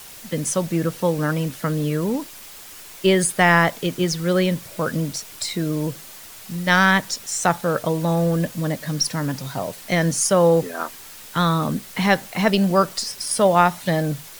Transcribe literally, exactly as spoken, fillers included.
been so beautiful learning from you is that it is really important to not suffer alone when it comes to our mental health. And so yeah. um, have, having worked so often